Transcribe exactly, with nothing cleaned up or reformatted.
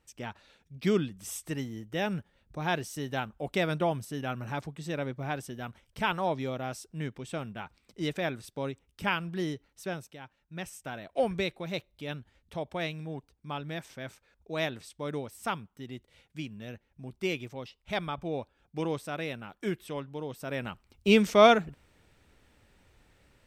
guldstriden på herrsidan och även damsidan, men här fokuserar vi på herrsidan, kan avgöras nu på söndag. I F Elfsborg kan bli svenska mästare om B K Häcken tar poäng mot Malmö F F och Elfsborg då samtidigt vinner mot Degerfors hemma på Borås Arena, utsåld Borås Arena. Inför